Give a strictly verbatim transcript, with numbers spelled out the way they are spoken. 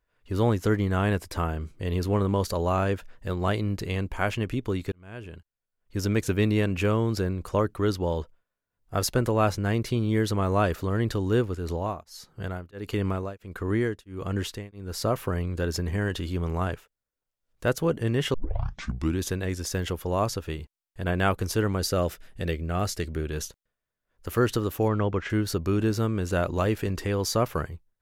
He was only thirty-nine at the time, and he was one of the most alive, enlightened, and passionate people you could imagine. He was a mix of Indiana Jones and Clark Griswold. I've spent the last nineteen years of my life learning to live with his loss, and I've dedicated my life and career to understanding the suffering that is inherent to human life. That's what initially to Buddhist and existential philosophy, and I now consider myself an agnostic Buddhist. The first of the Four Noble Truths of Buddhism is that life entails suffering.